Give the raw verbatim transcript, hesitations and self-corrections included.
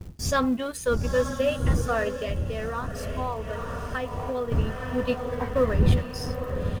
Some do so because they assert that their rocks fall with high-quality Budic operations.